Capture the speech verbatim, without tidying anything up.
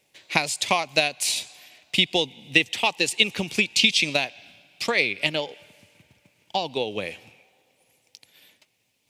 has taught that people, they've taught this incomplete teaching that pray and it'll all go away.